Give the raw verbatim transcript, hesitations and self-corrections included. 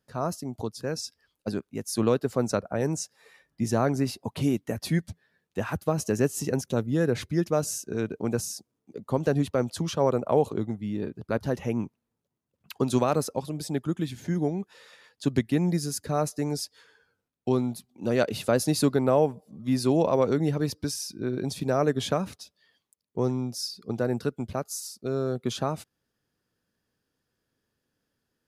Casting-Prozess, also jetzt so Leute von Sat eins, die sagen sich, okay, der Typ, der hat was, der setzt sich ans Klavier, der spielt was äh, und das kommt natürlich beim Zuschauer dann auch irgendwie, das bleibt halt hängen. Und so war das auch so ein bisschen eine glückliche Fügung zu Beginn dieses Castings. Und naja, ich weiß nicht so genau, wieso, aber irgendwie habe ich es bis äh, ins Finale geschafft und, und dann den dritten Platz äh, geschafft.